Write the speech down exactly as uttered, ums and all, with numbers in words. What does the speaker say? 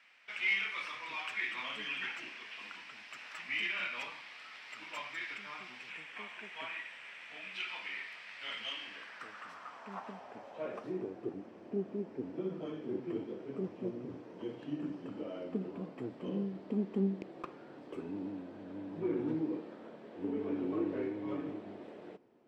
ทีแล้วก็สัปหลาดที่เราไม่รู้จะพูดกับตำรวจมีแน่นอนคุณวางเวทการไว้ผมจะเข้าไปแค่นั้นแหละใช่ที่เราถึงเรื่องไปเกิดเกิดจากเป็นคนอย่างที่ดีได้ไม่รู้เลยไม่รู้ว่าใจมัน